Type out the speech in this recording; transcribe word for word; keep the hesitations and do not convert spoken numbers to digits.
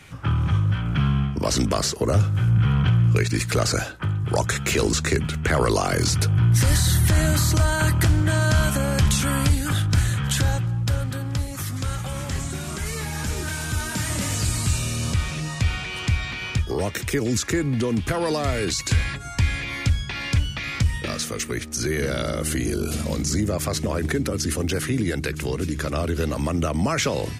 Was ein Bass, oder? Richtig klasse. Rock Kills Kid, Paralyzed. This feels like another dream, trapped underneath my own. Rock Kills Kid und Paralyzed. Das verspricht sehr viel. Und sie war fast noch ein Kind, als sie von Jeff Healey entdeckt wurde, die Kanadierin Amanda Marshall.